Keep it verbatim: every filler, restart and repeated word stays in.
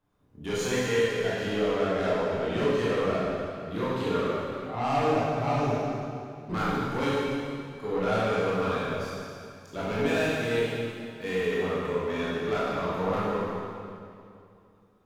Yo sé que aquí va a hablar Gabo, pero yo quiero hablar. Yo quiero hablar. Habla, habla. Man, pueden cobrar de dos maneras. La primera es que, eh, bueno, por mediante plata, ¿no? Cobran por